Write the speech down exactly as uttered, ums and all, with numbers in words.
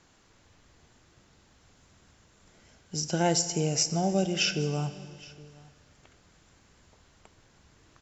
здрасьте я снова решила